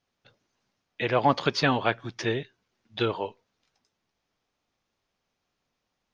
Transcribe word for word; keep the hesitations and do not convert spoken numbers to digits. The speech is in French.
Et leur entretien aura coûté d'euros.